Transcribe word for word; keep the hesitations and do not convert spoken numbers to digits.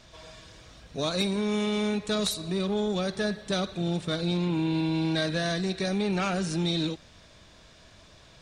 وإن تصبروا وتتقوا فإن ذلك من عزم الأمور